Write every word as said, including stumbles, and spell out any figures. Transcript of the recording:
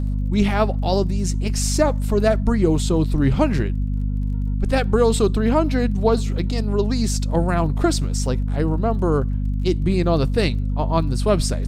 we have all of these except for that Brioso three hundred. But that Brioso three hundred was, again, released around Christmas. Like, I remember it being on the thing, on this website.